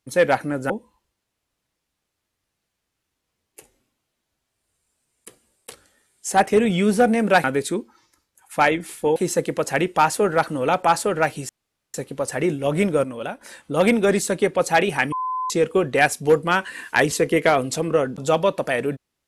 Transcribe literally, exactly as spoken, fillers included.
चाहिँ राख्न जाऊ। साथीहरु युजर नेम राख्दै छु फाइभ फोर राखिसके पछाडी पासवर्ड राख्नु होला। पासवर्ड राखिसके पछाडी लगइन गर्नु होला। लगइन गरिसके पछाडी हामी शेयरको ड्याशबोर्डमा आइसकेका हुन्छौं र जब तपाईहरु